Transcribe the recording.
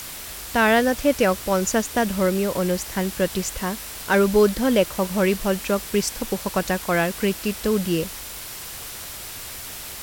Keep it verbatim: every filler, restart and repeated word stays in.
তাৰানাথে তেওঁক পঞ্চাছটা ধৰ্মীয় অনুষ্ঠান প্ৰতিষ্ঠা আৰু বৌদ্ধ লেখক হৰিভদ্ৰক পৃষ্ঠপোষকতা কৰাৰ কৃতিত্বও দিয়ে।